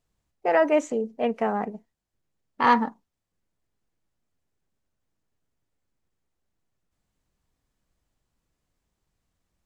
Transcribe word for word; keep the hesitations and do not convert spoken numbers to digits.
Creo que sí, el caballo. Ajá.